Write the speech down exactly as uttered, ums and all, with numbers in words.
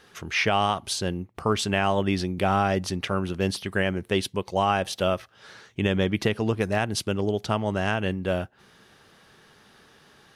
from shops and personalities and guides in terms of Instagram and Facebook Live stuff, you know, maybe take a look at that and spend a little time on that. And, uh,